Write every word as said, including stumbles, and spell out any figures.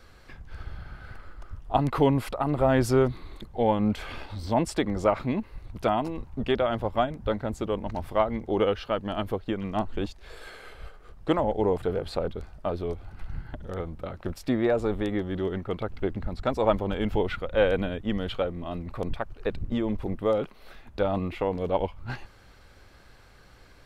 Ankunft, Anreise und sonstigen Sachen, dann geh da einfach rein, dann kannst du dort nochmal fragen oder schreib mir einfach hier eine Nachricht. Genau, oder auf der Webseite. Also äh, da gibt es diverse Wege, wie du in Kontakt treten kannst. Du kannst auch einfach eine Info, äh, eine E-Mail schreiben an kontakt at ium punkt world. Dann schauen wir da auch